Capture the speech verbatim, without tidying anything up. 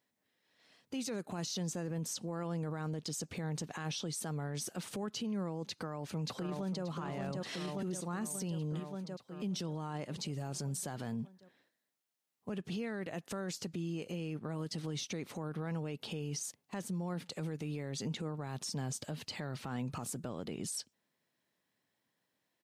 These are the questions that have been swirling around the disappearance of Ashley Summers, a fourteen-year-old girl from Cleveland, girl from Ohio, Cleveland, who was last seen in July of two thousand seven. What appeared at first to be a relatively straightforward runaway case has morphed over the years into a rat's nest of terrifying possibilities.